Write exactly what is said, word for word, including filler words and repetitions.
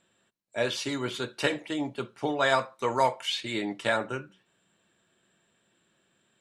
as he was attempting to pull out the rocks he encountered.